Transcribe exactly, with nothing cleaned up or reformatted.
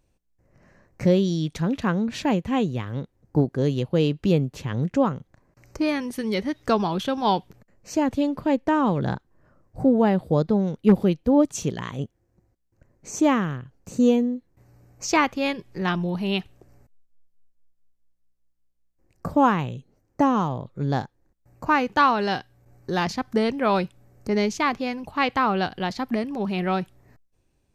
可以常常晒太阳，骨骼也会变强壮。Thúy Anh xin giải thích câu mẫu số một. 夏天快到了，户外活动又会多起来。夏天，夏天 là mùa hè. 快到了，快到了 là sắp đến rồi. Cho nên 夏天快到了 là sắp đến mùa hè rồi.